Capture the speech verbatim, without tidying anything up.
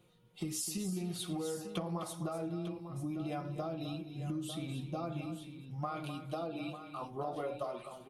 His siblings were Thomas Daly, William Daly, Lucille Daly, Maggie Daly, and Robert Daly.